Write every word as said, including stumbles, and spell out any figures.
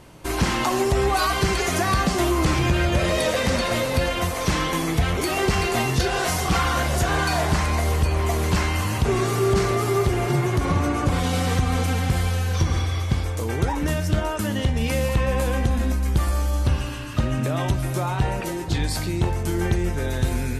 Keep breathing.